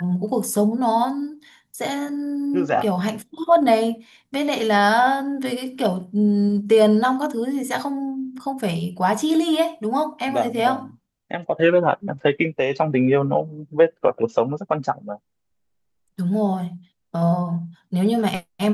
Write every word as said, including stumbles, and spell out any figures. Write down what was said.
có cuộc sống nó sẽ dư dả. kiểu hạnh phúc hơn này, với lại là với cái kiểu ừm, tiền nong các thứ thì sẽ không không phải quá chi ly ấy, đúng không, em có thấy Vâng thế không? vâng, em có thế với thật, em thấy kinh tế trong tình yêu nó với cả cuộc sống nó rất quan trọng mà. Đúng rồi. Ờ, nếu như mà em